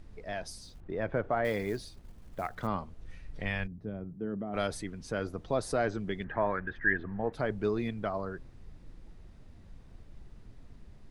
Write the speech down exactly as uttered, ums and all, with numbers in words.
S, the F F I As dot com. And uh, They're About Us even says the plus size and big and tall industry is a multi-billion dollar